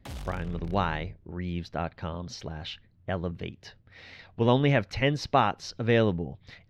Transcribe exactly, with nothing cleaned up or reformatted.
Brian with a Y, Reeves dot com slash elevate. We'll only have ten spots available,